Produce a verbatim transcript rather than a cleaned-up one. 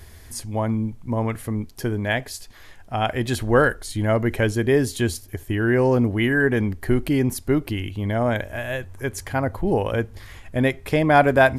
It's one moment from to the next. Uh, it just works, you know, because it is just ethereal and weird and kooky and spooky, you know. It, it, it's kind of cool. It, and it came out of that